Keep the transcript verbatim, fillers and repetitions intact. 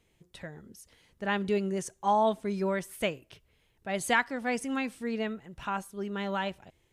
terms, that I'm doing this all for your sake. By sacrificing my freedom and possibly my life,